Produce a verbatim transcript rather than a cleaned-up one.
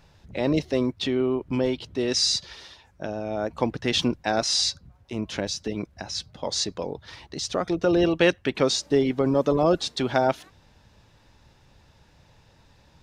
anything to make this uh, competition as interesting as possible. They struggled a little bit because they were not allowed to have